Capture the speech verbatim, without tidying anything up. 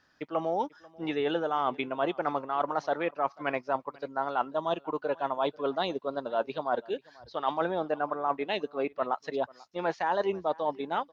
டிப்ளமோவும் இதை எழுதலாம் அப்படின்ற மாதிரி இப்போ நமக்கு நார்மலாக சர்வே டிராஃப்ட்மேன் எக்ஸாம் கொடுத்துருந்தாங்கல்ல அந்த மாதிரி கொடுக்கறதுக்கான வாய்ப்புகள் தான் இதுக்கு வந்து அதிகமாக இருக்கு. ஸோ நம்மளுமே வந்து என்ன பண்ணலாம் அப்படின்னா இதுக்கு வெயிட் பண்ணலாம். சரியா? நம்ம சேலரின்னு பார்த்தோம் அப்படின்னா